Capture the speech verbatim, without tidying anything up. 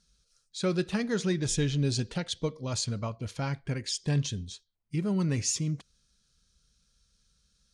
So the Tankersley decision is a textbook lesson about the fact that extensions, even when they seem to